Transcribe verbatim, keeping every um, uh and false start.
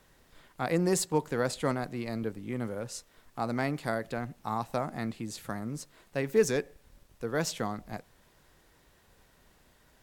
Uh, in this book, The Restaurant at the End of the Universe, uh, the main character, Arthur, and his friends, they visit the restaurant at